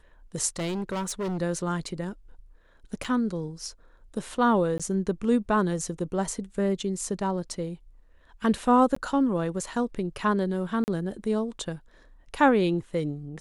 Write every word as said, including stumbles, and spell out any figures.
The stained glass windows lighted up, the candles, the flowers and the blue banners of the Blessed Virgin's sodality, and Father Conroy was helping Canon O'Hanlon at the altar, carrying things